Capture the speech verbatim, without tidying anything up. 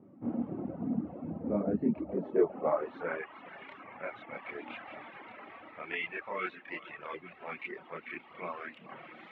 But I think it can still fly, so that's quite good. I mean, if I was a pigeon, I wouldn't like it if I could fly.